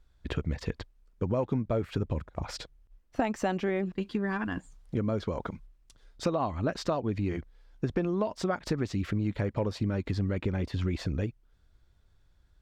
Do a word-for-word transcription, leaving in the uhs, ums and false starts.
to admit it. But welcome both to the podcast. Thanks, Andrew. Thank you for having us. You're most welcome. So Lara, let's start with you. There's been lots of activity from U K policymakers and regulators recently.